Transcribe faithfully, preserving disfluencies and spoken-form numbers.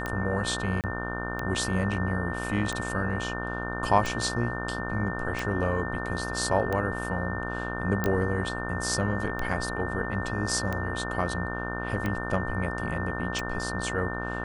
for more steam, which the engineer refused to furnish, cautiously keeping the pressure low because the saltwater foamed in the boilers and some of it passed over into the cylinders, causing heavy thumping at the end of each piston stroke